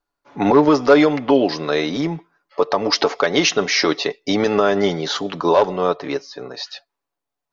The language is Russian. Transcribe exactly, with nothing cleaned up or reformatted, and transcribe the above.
Мы воздаем должное им, потому что в конечном счете именно они несут главную ответственность.